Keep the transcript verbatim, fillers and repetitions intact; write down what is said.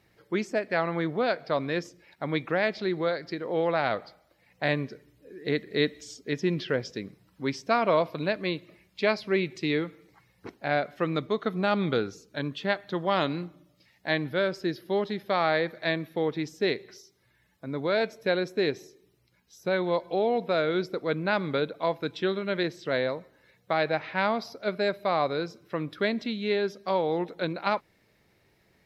We sat down and we worked on this, and we gradually worked it all out. And it, it's, it's interesting. We start off, and let me just read to you uh, from the book of Numbers, and chapter one, and verses forty-five and forty-six. And the words tell us this: "So were all those that were numbered of the children of Israel by the house of their fathers from twenty years old and up."